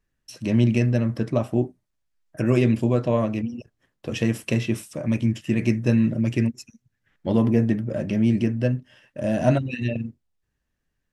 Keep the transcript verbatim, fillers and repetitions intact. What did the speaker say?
جميل جدا لما تطلع فوق. الرؤية من فوق بقى طبعا جميلة، تبقى شايف كاشف أماكن كتيرة جدا، أماكن واسعة. الموضوع بجد بيبقى جميل جدا. آه، أنا